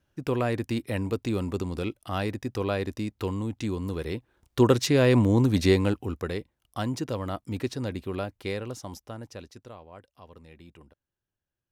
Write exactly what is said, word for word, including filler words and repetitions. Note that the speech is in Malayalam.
ആയിരത്തി തൊള്ളായിരത്തി എൺപത്തിയൊമ്പത് മുതൽ ആയിരത്തി തൊള്ളായിരത്തി തൊണ്ണൂറ്റിയൊന്ന് വരെ തുടർച്ചയായ മൂന്ന് വിജയങ്ങൾ ഉൾപ്പെടെ അഞ്ച് തവണ മികച്ച നടിക്കുള്ള കേരള സംസ്ഥാന ചലച്ചിത്ര അവാർഡ് അവർ നേടിയിട്ടുണ്ട്.